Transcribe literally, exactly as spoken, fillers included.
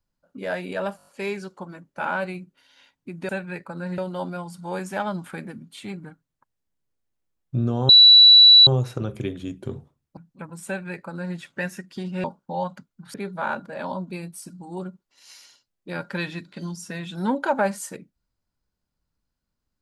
E aí ela fez o comentário e, e deu pra ver, quando a gente deu o nome aos bois, ela não foi demitida. Nossa, não acredito. Para você ver, quando a gente pensa que é ponto privada é um ambiente seguro, eu acredito que não seja, nunca vai ser.